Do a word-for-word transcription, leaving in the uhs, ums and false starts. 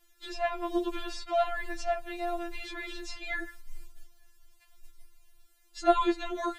Just have a little bit of sputtering that's happening out in these regions here. It's not always going to work